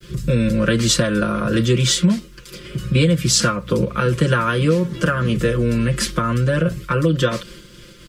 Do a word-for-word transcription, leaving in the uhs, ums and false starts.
un reggisella leggerissimo, viene fissato al telaio tramite un expander alloggiato